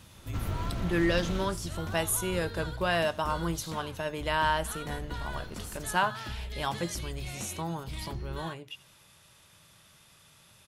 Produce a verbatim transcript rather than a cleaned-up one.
de logements qui font passer euh, comme quoi euh, apparemment ils sont dans les favelas et nan, enfin, ouais, des trucs comme ça. Et en fait ils sont inexistants euh, tout simplement. Et puis